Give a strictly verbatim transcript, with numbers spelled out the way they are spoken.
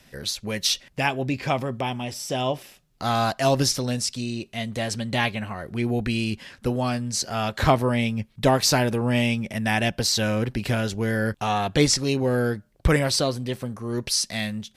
which that will be covered by myself, uh, Elvis Delinsky, and Desmond Dagenhart. We will be the ones uh, covering Dark Side of the Ring in that episode because we're uh, basically we're putting ourselves in different groups and